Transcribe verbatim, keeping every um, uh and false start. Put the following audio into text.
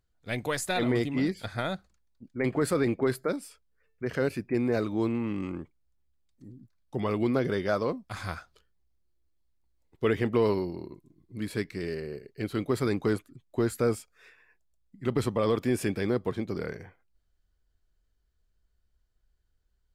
La encuesta, la M X, última. Ajá. La encuesta de encuestas. Deja ver si tiene algún... como algún agregado. Ajá. Por ejemplo, dice que en su encuesta de encuestas López Obrador tiene sesenta y nueve por ciento de...